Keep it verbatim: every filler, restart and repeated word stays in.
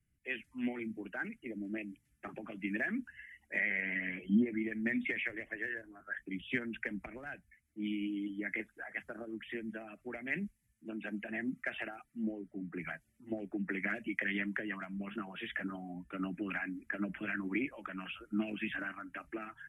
és molt important i de moment tampoc el tindrem. Eh, I, evidentment, si això li afegeixen les restriccions que hem parlat i, i aquest, aquestes reduccions d'aforament, doncs entenem que serà molt complicat, molt complicat i creiem que hi haurà molts negocis que no, que no, podran, que no podran obrir o que no, no els hi serà rentable